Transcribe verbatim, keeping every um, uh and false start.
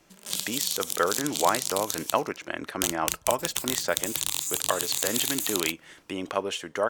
Beasts of Burden, Wise Dogs, and Eldritch Men, coming out August twenty-second, with artist Benjamin Dewey, being published through Dark